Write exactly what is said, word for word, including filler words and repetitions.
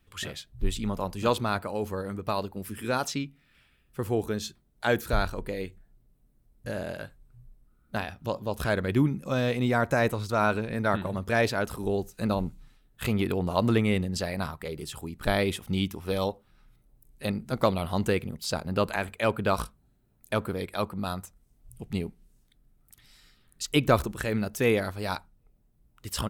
proces. Ja. Dus iemand enthousiast maken over een bepaalde configuratie. Vervolgens uitvragen, oké, okay, uh, nou ja, wat, wat ga je ermee doen uh, in een jaar tijd als het ware? En daar hmm. kwam een prijs uitgerold. En dan ging je de onderhandelingen in en dan zei je, nou oké, okay, dit is een goede prijs of niet, of wel. En dan kwam daar een handtekening op te staan. En dat eigenlijk elke dag, elke week, elke maand opnieuw. Dus ik dacht op een gegeven moment na twee jaar van ja, dit is gewoon